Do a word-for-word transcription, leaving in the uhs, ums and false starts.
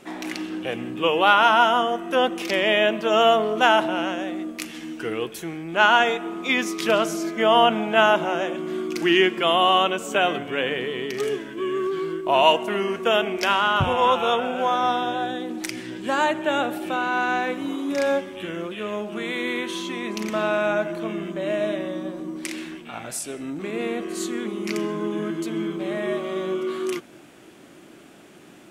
and blow out the candlelight. Girl, tonight is just your night. We're gonna celebrate all through the night. Pour the wine, light the fire. Girl, your wish is my command. I submit to your demand.